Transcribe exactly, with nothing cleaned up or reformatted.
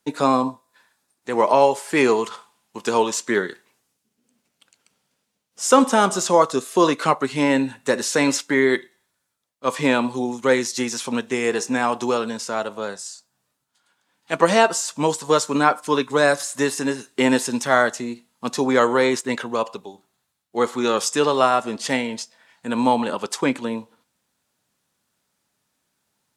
come, they were all filled with the Holy Spirit. Sometimes it's hard to fully comprehend that the same Spirit of Him who raised Jesus from the dead is now dwelling inside of us. And perhaps most of us will not fully grasp this in its, in its entirety until we are raised incorruptible, or if we are still alive and changed in a moment of a twinkling